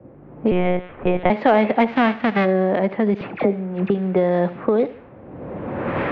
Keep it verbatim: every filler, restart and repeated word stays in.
Yes, yes. I saw, I, I saw, I saw the, I saw the chicken eating the food.